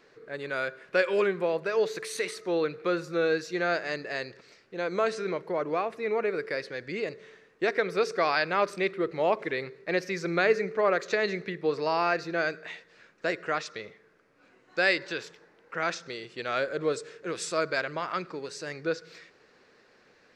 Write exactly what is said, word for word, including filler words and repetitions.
And, you know, they're all involved. They're all successful in business, you know, and, and you know, most of them are quite wealthy and whatever the case may be. And here comes this guy, and now it's network marketing, and it's these amazing products changing people's lives, you know, and they crushed me. They just crushed me, you know. It was, it was so bad. And my uncle was saying this.